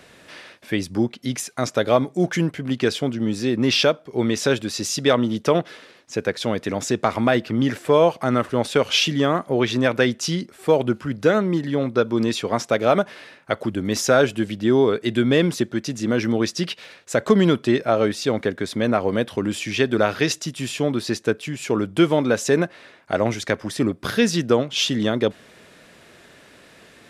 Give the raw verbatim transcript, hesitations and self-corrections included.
Facebook, X, Instagram, aucune publication du musée n'échappe au message de ces cybermilitants. Cette action a été lancée par Mike Milford, un influenceur chilien originaire d'Haïti, fort de plus d'un million d'abonnés sur Instagram. À coups de messages, de vidéos et de mèmes, ces petites images humoristiques, sa communauté a réussi en quelques semaines à remettre le sujet de la restitution de ces statues sur le devant de la scène, allant jusqu'à pousser le président chilien Gabriel